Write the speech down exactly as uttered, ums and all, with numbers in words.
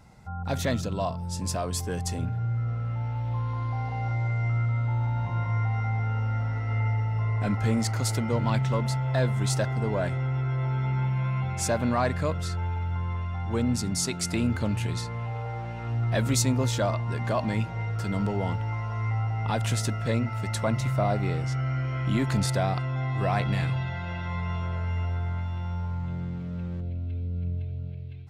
I've changed a lot since I was thirteen. And Ping's custom built my clubs every step of the way. Seven Ryder Cups, wins in sixteen countries. Every single shot that got me to number one. I've trusted Ping for twenty-five years. You can start right now.